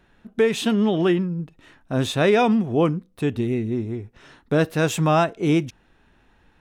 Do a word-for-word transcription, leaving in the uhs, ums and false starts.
Basin lind, as I am wont today, but as my age